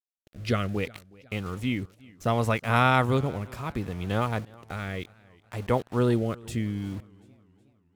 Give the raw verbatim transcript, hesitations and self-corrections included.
John Wick in review. So I was like, ah, I really don't want to copy them, you know? I I I don't really want to